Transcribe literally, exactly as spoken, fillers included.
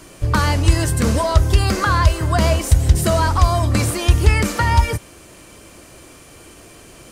I'm used to walking my ways, so I always seek his face.